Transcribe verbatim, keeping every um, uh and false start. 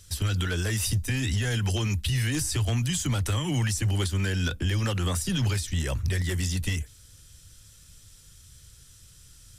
National de la laïcité, Yael Braun-Pivet s'est rendue ce matin au lycée professionnel Léonard de Vinci de Bressuire. Elle y a visité